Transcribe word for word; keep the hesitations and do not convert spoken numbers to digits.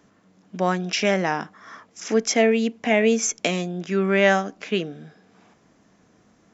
Bonjela Furtere Paris and Urea Cream